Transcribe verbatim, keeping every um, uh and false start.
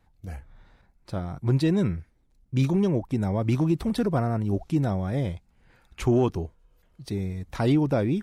네. 자, 문제는 미국령 오키나와 미국이 통째로 반환하는 이 오키나와의 조어도 이제 다이오다위